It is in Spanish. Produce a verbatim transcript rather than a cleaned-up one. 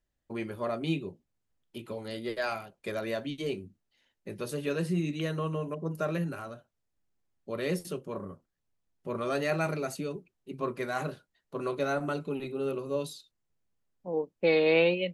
con mi mejor amigo y con ella quedaría bien. Entonces yo decidiría no, no, no contarles nada. Por eso, por, por no dañar la relación y por quedar, por no quedar mal con ninguno de los dos. Ok,